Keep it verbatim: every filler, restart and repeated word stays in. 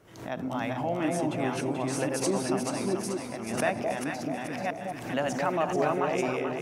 At my home institution was let's do something, and back and let's come up with a